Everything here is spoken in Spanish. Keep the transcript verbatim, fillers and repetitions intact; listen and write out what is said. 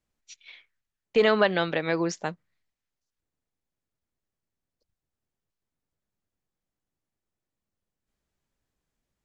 Tiene un buen nombre, me gusta.